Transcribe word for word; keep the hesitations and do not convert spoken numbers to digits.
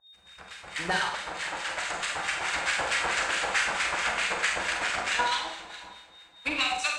Now. Now, we must